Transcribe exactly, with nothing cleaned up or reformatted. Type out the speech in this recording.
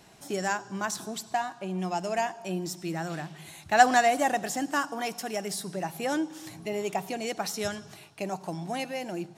sociedad más justa e innovadora e inspiradora. Cada una de ellas representa una historia de superación, de dedicación y de pasión que nos conmueve, nos